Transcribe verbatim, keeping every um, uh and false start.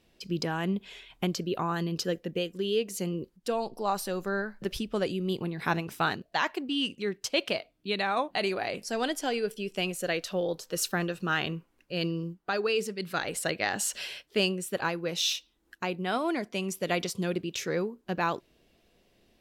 to be done and to be on into like the big leagues. And don't gloss over the people that you meet when you're having fun. That could be your ticket, you know? Anyway, so I want to tell you a few things that I told this friend of mine in by ways of advice, I guess, things that I wish I'd known or things that I just know to be true about